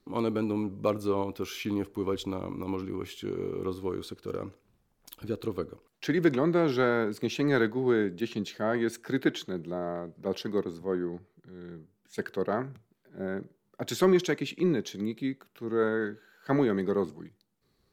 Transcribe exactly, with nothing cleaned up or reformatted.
One będą bardzo też silnie wpływać na, na możliwość rozwoju sektora wiatrowego. Czyli wygląda, że zniesienie reguły dziesięć H jest krytyczne dla dalszego rozwoju sektora. A czy są jeszcze jakieś inne czynniki, które hamują jego rozwój?